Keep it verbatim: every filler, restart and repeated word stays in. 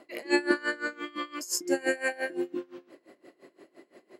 instead.